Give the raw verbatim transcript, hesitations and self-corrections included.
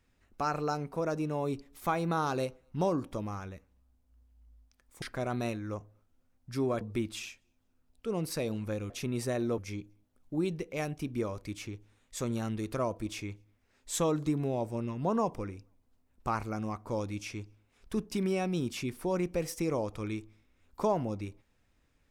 Parla ancora di noi, fai male, molto male. Fu scaramello, giù a bitch. Tu non sei un vero cinisello G. Weed e antibiotici, sognando i tropici. Soldi muovono, monopoli. Parlano a codici. Tutti i miei amici fuori per sti rotoli. Comodi.